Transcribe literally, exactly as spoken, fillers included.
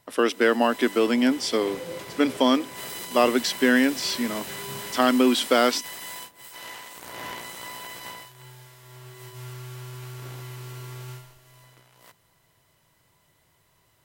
our first bear market building in, so it's been fun. A lot of experience, you know, time moves fast.